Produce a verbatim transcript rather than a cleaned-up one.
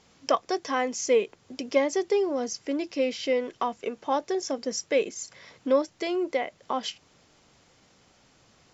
Doctor Tan said the gazetting was vindication of importance of the space, noting that Aus-